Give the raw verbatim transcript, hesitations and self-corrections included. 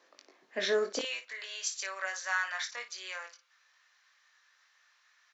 желтеют листья у розана что делать